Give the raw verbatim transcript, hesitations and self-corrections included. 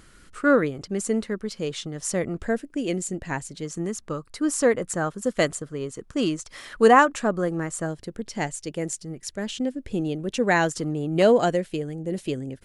prurient misinterpretation of certain perfectly innocent passages in this book to assert itself as offensively as it pleased, without troubling myself to protest against an expression of opinion which aroused in me no other feeling than a feeling of